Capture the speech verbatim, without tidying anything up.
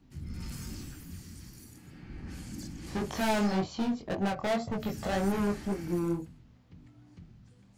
Социальная сеть Одноклассники — страна их любви.